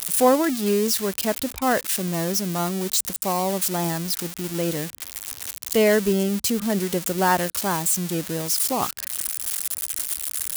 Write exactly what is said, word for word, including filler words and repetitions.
The forward ewes were kept apart from those among which the fall of lambs would be later, there being two hundred of the latter class in Gabriel's flock.